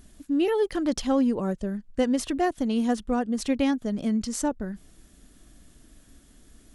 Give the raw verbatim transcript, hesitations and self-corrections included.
I've merely come to tell you, Arthur, that Mister Bethany has brought Mister Danton in to supper.